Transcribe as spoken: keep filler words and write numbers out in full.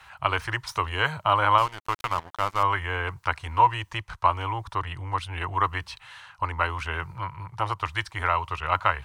Ale Philips to vie, ale hlavne to, čo nám ukázal, je taký nový typ panelu, ktorý umožňuje urobiť, oni majú, že tam sa to vždycky hrá o to, že aká je